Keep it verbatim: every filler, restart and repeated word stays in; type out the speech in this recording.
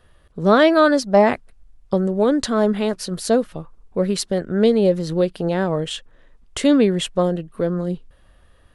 Lying on his back on the one-time handsome sofa where he spent many of his waking hours, Toomey responded grimly,